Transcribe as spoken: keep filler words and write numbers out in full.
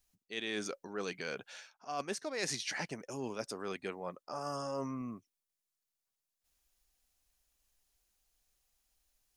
It is really good. Uh, Miss Kobayashi's Dragon. Oh, that's a really good one. Um,